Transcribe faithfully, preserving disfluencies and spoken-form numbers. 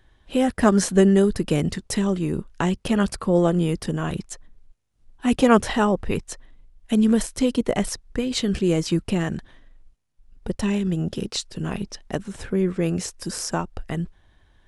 Here comes the note again to tell you I cannot call on you tonight. I cannot help it, and you must take it as patiently as you can. But I am engaged tonight at the Three Rings to sup, and